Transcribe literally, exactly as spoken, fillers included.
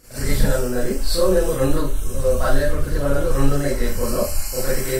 Application ఉన్నది. So మేము రెండు పల్లె ప్రకృతి వనాలు రెండు ఉన్నాయి జైపూర్లో. ఒకటి